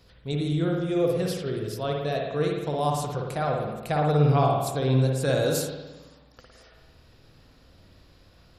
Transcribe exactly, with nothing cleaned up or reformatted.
Maybe your view of history is like that great philosopher Calvin, Calvin and Hobbes fame, that says,